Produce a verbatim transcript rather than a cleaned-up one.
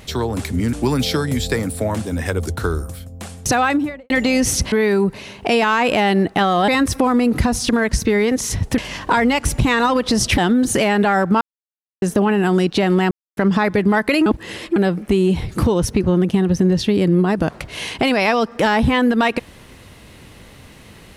and community will ensure you stay informed and ahead of the curve. So I'm here to introduce through A I and L L M, transforming customer experience. Our next panel, which is Trims, and our moderator is the one and only Jen Lamb from Hybrid Marketing, one of the coolest people in the cannabis industry in my book. Anyway, I will uh, hand the mic.